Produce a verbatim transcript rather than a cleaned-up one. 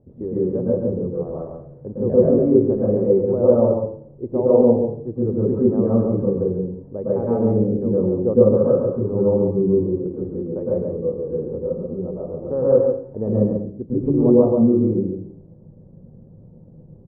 serious investment in your car. And so yeah, for you, kind of as well, it's almost, it's sort of creeping out people that, like having, you know, done a car, because we're only doing movies, which is really exciting about the, you know, about the car. And then the people who watch the movie